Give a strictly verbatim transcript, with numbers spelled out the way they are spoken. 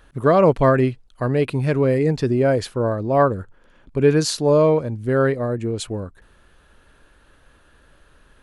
The grotto party are making headway into the ice for our larder, but it is slow and very arduous work.